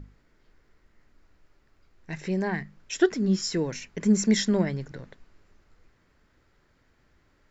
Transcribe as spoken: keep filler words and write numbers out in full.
афина что ты несешь это не смешной анекдот